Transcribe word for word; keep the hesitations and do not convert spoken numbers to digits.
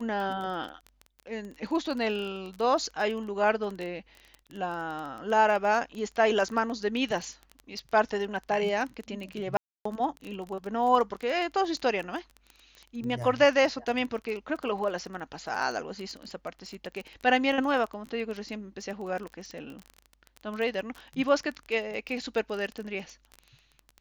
una... en- justo en el dos hay un lugar donde la Lara va y está ahí las manos de Midas. Y es parte de una tarea que tiene que llevar como y lo vuelven oro, porque eh, toda su historia, ¿no? ¿Eh? Y me Ya. acordé de eso también porque creo que lo jugué la semana pasada, algo así, so- esa partecita que para mí era nueva, como te digo, recién empecé a jugar lo que es el Tomb Raider, ¿no? ¿Y vos qué, qué, qué superpoder tendrías?